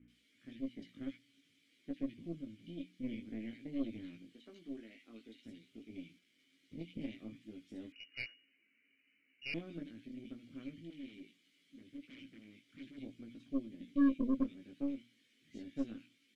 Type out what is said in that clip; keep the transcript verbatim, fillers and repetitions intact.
ครั้งที่เจ็ดครับจะเป็นผู้นำที่มีระยะได้ยาวจะต้องดูแลเอาใจใส่ตัวเอง take care of yourself เพราะมันอาจจะมีบางครั้งที่อย่างที่การเป็นขั้นที่หกมันจะพูดเนี่ยที่คุณผู้ฟังอาจจะต้องเสียสละ